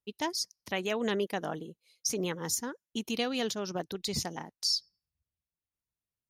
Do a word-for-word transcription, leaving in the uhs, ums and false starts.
truites, traieu una mica d'oli, si n'hi ha massa, i tireu-hi els ous batuts i salats.